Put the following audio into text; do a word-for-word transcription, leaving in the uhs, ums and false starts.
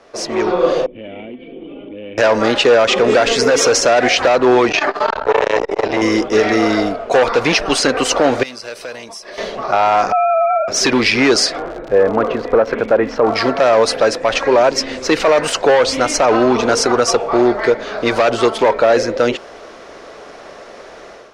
mil realmente eu acho que é um gasto desnecessário. O Estado hoje é, ele, ele corta vinte por cento dos convênios referentes a cirurgias é, mantidas pela Secretaria de Saúde junto a hospitais particulares, sem falar dos cortes na saúde, na segurança pública, em vários outros locais. Então a gente